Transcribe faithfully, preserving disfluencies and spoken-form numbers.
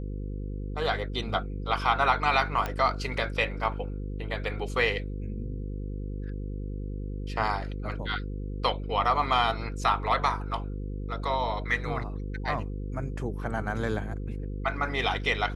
ถ้าอยากจะกินแบบราคาน่ารักน่ารักหน่อยก็ชินคันเซ็นครับผมชินคันเซ็นบุฟเฟ่ต์อืมใช่ครับผมมันจะตกหัวละประมาณสามร้อยบาทเนาะแล้วก็เมนูอ้าวที่ได้ อ้าวมันถูกขนาดนั้นเลยเหรอฮะมันมันมีหลายเกรดรา